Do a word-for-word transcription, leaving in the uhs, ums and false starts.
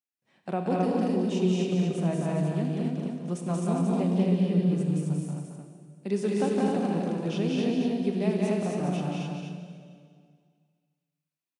Работает для получения потенциальных клиентов, в основном для мелкого бизнеса. Результатом этого продвижения являются продажи.